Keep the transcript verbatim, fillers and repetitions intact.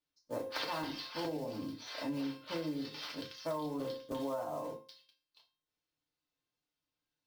that transforms and improves the soul of the world.